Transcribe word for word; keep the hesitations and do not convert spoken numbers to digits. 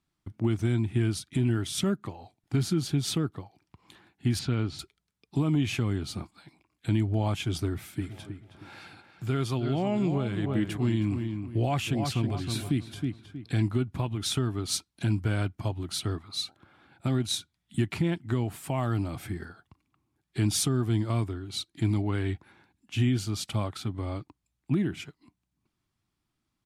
within his inner circle. This is his circle. He says, let me show you something. And he washes their feet. There's a There's long, a long way, way between, between washing, washing somebody's, somebody's feet, feet and good public service and bad public service. In other words, you can't go far enough here in serving others in the way Jesus talks about leadership.